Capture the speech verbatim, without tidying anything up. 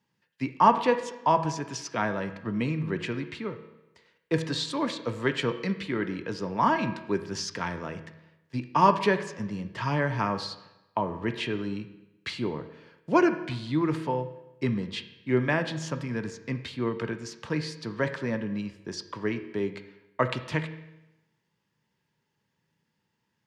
The objects opposite the skylight remain ritually pure. If the source of ritual impurity is aligned with the skylight, the objects in the entire house are ritually pure. What a beautiful image. You imagine something that is impure, but it is placed directly underneath this great big architect